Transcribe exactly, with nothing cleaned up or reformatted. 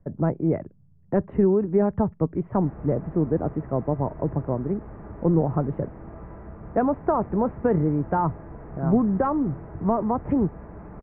meg i hjel. Jeg tror vi har tatt opp i samtlige episoder at vi skal på alpakkavandring, og nå har det skjedd. Jeg må starte med å spørre, Rita. Ja. Hvordan? Hva, hva tenker